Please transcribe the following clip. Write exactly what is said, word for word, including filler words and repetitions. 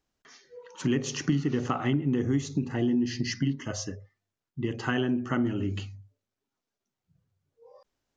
Zuletzt spielte der Verein in der höchsten thailändischen Spielklasse, der Thailand Premier League.